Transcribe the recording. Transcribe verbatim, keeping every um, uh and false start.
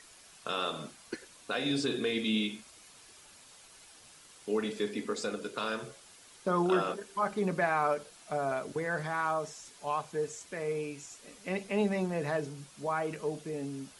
Um, I use it maybe forty, fifty percent of the time. So we're, um, we're talking about uh, warehouse, office space, any, anything that has wide open